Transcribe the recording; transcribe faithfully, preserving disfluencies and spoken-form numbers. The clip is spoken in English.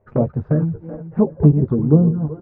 Like I say, help people to learn